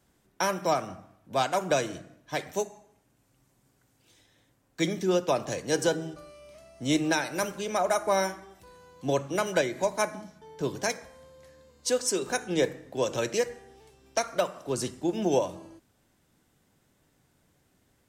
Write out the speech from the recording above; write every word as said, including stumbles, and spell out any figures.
an toàn và đong đầy hạnh phúc. Kính thưa toàn thể nhân dân, nhìn lại năm Quý Mão đã qua, một năm đầy khó khăn, thử thách. Trước sự khắc nghiệt của thời tiết, tác động của dịch cúm mùa,